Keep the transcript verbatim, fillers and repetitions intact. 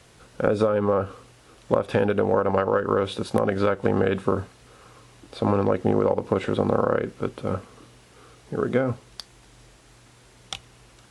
as I'm uh, left-handed and wear it on my right wrist. It's not exactly made for someone like me with all the pushers on the right, but uh, here we go.